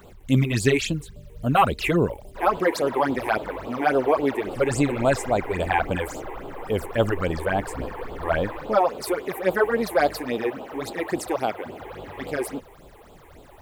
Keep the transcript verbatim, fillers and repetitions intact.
Immunizations are not a cure-all. Outbreaks are going to happen, no matter what we do. But it's even less likely to happen if if everybody's vaccinated, right? Well, so if, if everybody's vaccinated, it could still happen. Because